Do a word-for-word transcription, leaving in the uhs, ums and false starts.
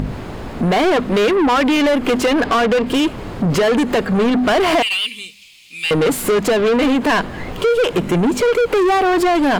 मैं अपने modular kitchen order की जल्दी तकमील पर हैरान हूँ। मैंने सोचा भी नहीं था कि ये इतनी जल्दी तैयार हो जाएगा।